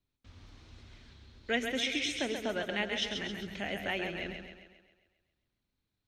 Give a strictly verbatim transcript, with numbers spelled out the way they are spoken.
راستش هیچ سال سابقه نداشتم من زودتر از ایامم.